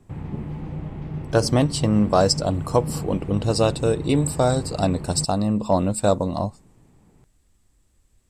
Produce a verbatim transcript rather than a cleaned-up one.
Das Männchen weist an Kopf und Unterseite ebenfalls eine kastanienbraune Färbung auf.